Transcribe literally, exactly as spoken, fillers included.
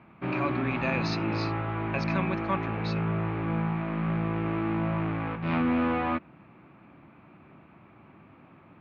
Calgary Diocese has come with controversy.